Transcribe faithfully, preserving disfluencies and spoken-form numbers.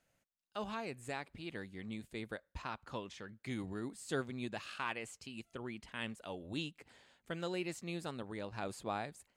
Oh, hi, it's Zach Peter, your new favorite pop culture guru, serving you the hottest tea three times a week from the latest news on The Real Housewives,